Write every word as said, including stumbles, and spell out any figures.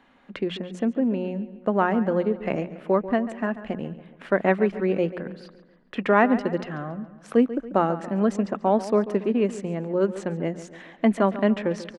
Constitution simply mean the liability to pay fourpence halfpenny for every three acres, to drive into the town, sleep with bugs, and listen to all sorts of idiocy and loathsomeness and self-interest